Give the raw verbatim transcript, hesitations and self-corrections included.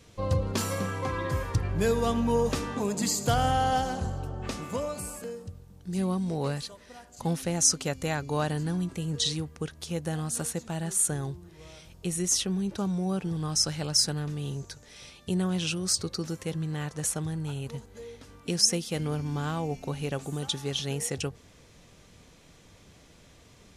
Meu amor, onde está você? Meu amor, confesso que até agora não entendi o porquê da nossa separação. Existe muito amor no nosso relacionamento e não é justo tudo terminar dessa maneira. Eu sei que é normal ocorrer alguma divergência de opinião.